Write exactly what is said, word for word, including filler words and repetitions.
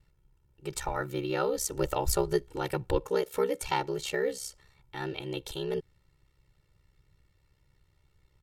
guitar videos with also the like a booklet for the tablatures, um, and they came in